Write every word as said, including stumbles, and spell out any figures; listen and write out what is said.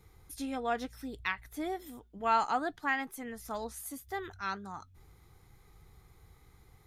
geologically active, while other planets in the Solar System are not.